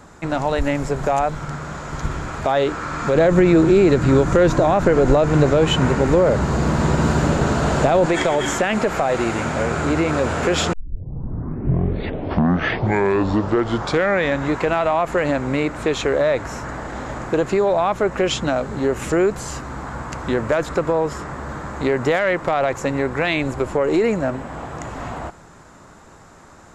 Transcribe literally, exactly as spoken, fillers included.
the holy names of God by whatever you eat, if you will first offer it with love and devotion to the Lord. That will be called sanctified eating, or eating of Krishna. As a vegetarian, you cannot offer him meat, fish, or eggs. But if you will offer Krishna your fruits, your vegetables, your dairy products, and your grains before eating them,